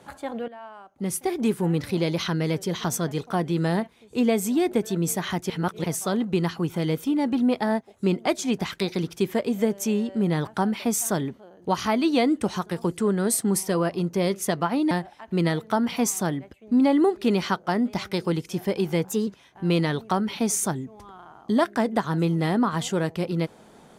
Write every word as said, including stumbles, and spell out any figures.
نستهدف من خلال حملات الحصاد القادمة إلى زيادة مساحة مقلح الصلب بنحو ثلاثين بالمئة من أجل تحقيق الاكتفاء الذاتي من القمح الصلب. وحالياً تحقق تونس مستوى إنتاج سبعين من القمح الصلب. من الممكن حقاً تحقيق الاكتفاء الذاتي من القمح الصلب. لقد عملنا مع شركائنا